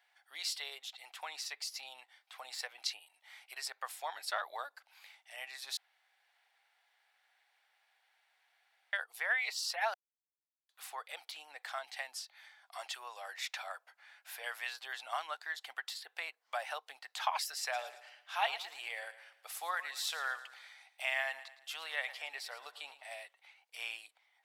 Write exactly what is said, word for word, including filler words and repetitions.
restaged in twenty sixteen twenty seventeen. It is a performance artwork, and it is just various salads before emptying the contents onto a large tarp. Fair visitors and onlookers can participate by helping to toss the salad high into the air before it is served, and Julia and Candace are looking at a